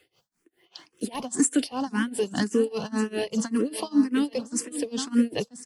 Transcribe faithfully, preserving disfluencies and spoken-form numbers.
Ja, das ist totaler Wahnsinn. Also, äh, in seiner Urform, genau, gibt's das Festival schon, äh, Festival